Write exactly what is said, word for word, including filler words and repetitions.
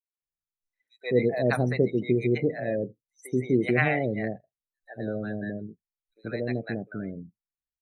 คือเอ่อทำเสร็จอีกทีคือที่เอ่อตีสี่ตีห้าอย่างเงี้ยเออประมาณนั้นมันก็เลยหนักๆหน่อย